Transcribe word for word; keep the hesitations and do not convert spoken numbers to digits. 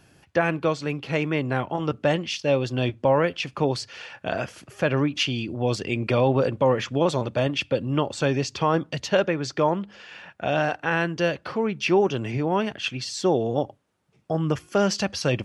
Dan Gosling came in. Now, on the bench, there was no Boric. Of course, uh, Federici was in goal, and Boric was on the bench, but not so this time. Iturbe was gone. Uh, and uh, Corey Jordan, who I actually saw on the first episode of